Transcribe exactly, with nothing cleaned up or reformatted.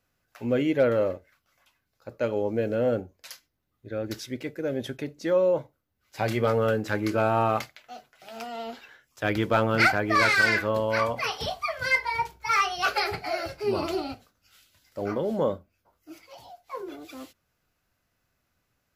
엄마 일하러 갔다가 오면은 이렇게 집이 깨끗하면 좋겠죠? 자기 방은 자기가 자기 방은 자기가 청소. 엄마 똥 너무